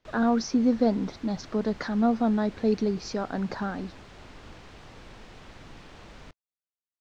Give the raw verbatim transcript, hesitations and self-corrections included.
Awr sydd i fynd nes bod y canolfannau pleidleisio yn cau.